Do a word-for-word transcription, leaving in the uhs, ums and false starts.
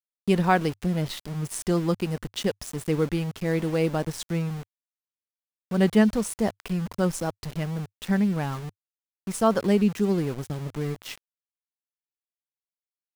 He had hardly finished, and was still looking at the chips as they were being carried away by the stream, when a gentle step came close up to him, and turning round, he saw that Lady Julia was on the bridge.